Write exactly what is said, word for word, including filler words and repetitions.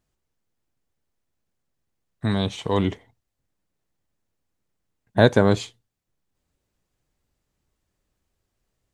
ماشي، قول لي. هات يا باشا.